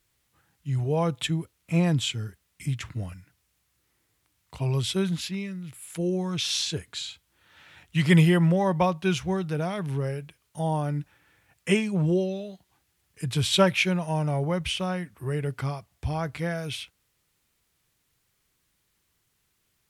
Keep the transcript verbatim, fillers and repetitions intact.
you are to answer each one. Colossians four six. You can hear more about this word that I've read on A Wall. It's a section on our website, Raider Cop Podcast.